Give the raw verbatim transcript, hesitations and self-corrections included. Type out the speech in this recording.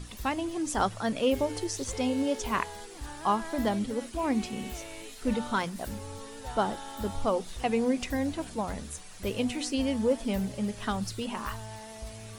finding himself unable to sustain the attack, offered them to the Florentines, who declined them. But the Pope, having returned to Florence, they interceded with him in the Count's behalf.